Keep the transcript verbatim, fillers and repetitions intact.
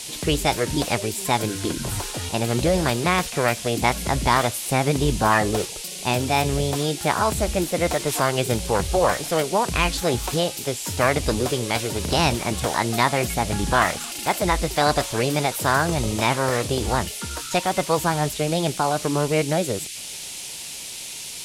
Each preset repeat every seven beats. And if I'm doing my math correctly, that's about a seventy bar loop. And then we need to also consider that the song is in four four, so it won't actually hit the start of the looping measures again until another seventy bars. That's enough to fill up a three minute song and never repeat once. Check out the full song on streaming and follow for more weird noises.